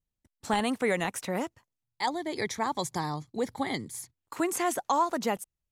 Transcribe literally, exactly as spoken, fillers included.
Planning for your next trip? Elevate your travel style with Quince. Quince has all the jet